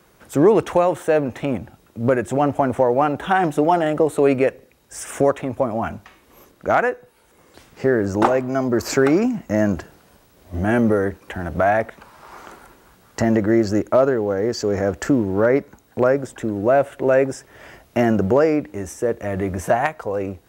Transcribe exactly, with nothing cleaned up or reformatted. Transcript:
It's a rule of twelve seventeen, but it's one point four one times the one angle, so we get fourteen point one. Got it? Here is leg number three, and remember, turn it back ten degrees the other way, so we have two right legs, two left legs, and the blade is set at exactly